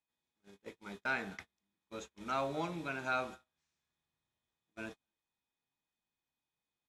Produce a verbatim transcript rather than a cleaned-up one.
I'm gonna take my time because from now on I'm gonna have I'm gonna